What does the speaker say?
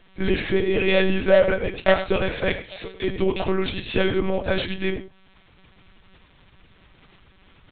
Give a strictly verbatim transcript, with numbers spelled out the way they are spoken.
L'effet est réalisable avec After Effects et d'autres logiciels de montage vidéo.